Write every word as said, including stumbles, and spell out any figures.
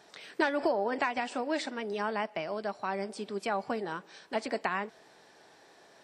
那如果我问大家说，为什么你要来北欧的华人基督教会呢？那这个答案